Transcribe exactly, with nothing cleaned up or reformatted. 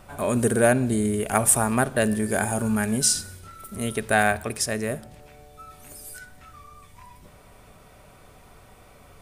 orderan di Alfamart dan juga Harum Manis. Ini kita klik saja.